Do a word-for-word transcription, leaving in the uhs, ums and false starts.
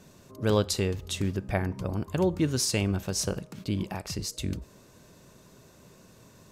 relative to the parent bone. It will be the same if I select the axis to